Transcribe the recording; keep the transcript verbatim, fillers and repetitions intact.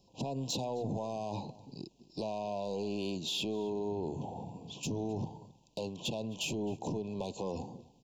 范超华来苏朱 and Chan Chu Kun Michael